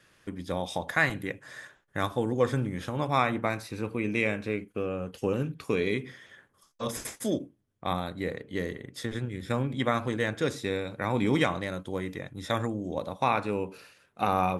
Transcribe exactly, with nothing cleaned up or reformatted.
会比较好看一点。然后如果是女生的话，一般其实会练这个臀、腿和腹啊，也也其实女生一般会练这些，然后有氧练的多一点。你像是我的话就啊、